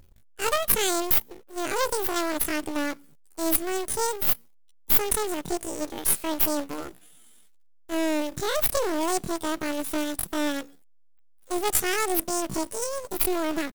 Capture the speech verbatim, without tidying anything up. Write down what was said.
other times, you know, other things that I want to talk about is when kids sometimes are picky eaters, for example. Um, parents can really pick up on the fact that if a child is being picky, it's more about